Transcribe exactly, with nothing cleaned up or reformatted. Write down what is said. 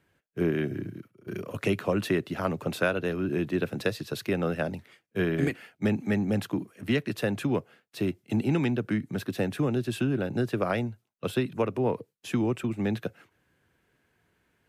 øh, og kan ikke holde til, at de har nogle koncerter derude. Det er da fantastisk, der sker noget i Herning. Øh, men, men, men man skulle virkelig tage en tur til en endnu mindre by. Man skal tage en tur ned til Sydjylland, ned til Vejen, og se, hvor der bor syv til otte tusind mennesker.